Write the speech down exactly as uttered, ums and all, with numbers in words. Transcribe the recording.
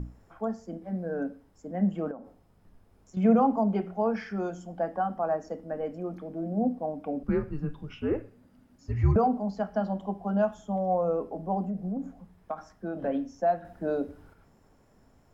parfois c'est même, euh, c'est même violent. C'est violent quand des proches euh, sont atteints par la, cette maladie autour de nous, quand on perd des êtres chers. C'est violent quand certains entrepreneurs sont euh, au bord du gouffre parce que bah, ils savent que